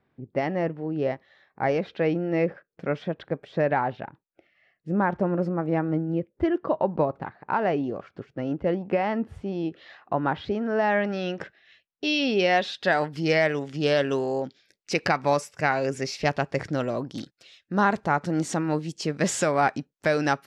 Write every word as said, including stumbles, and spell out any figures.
denerwuje, a jeszcze innych troszeczkę przeraża. Z Martą rozmawiamy nie tylko o botach, ale i o sztucznej inteligencji, o machine learning i jeszcze o wielu, wielu ciekawostkach ze świata technologii. Marta to niesamowicie wesoła i pełna